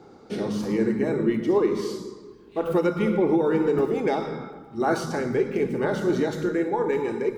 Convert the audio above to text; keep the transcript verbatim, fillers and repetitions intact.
I shall say it again, rejoice. But for the people who are in the novena, last time they came to Mass was yesterday morning, and they